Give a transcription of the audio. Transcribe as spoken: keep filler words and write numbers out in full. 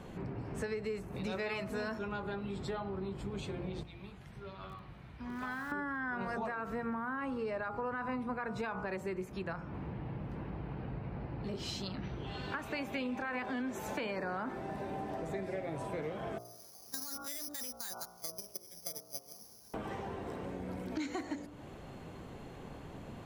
Să vedeți Bine, diferență. Că nu aveam nici geamuri, nici ușă, nici nimic. Mamă, dar avem aer. Acolo nu avem nici măcar geam care să se deschidă. Leșin. Asta este intrarea în sferă. Asta e intrarea în sferă. Acum vedem care e faza.